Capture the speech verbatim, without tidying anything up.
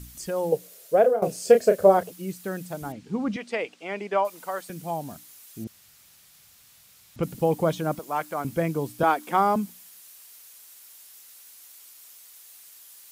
till right around six o'clock Eastern tonight. Who would you take? Andy Dalton, Carson Palmer? Put the poll question up at locked on bengals dot com.